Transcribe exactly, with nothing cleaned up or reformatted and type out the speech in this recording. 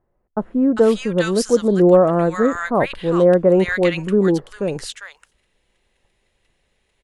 A few doses, a few of, doses liquid of liquid manure are a great help when they are getting towards blooming strength.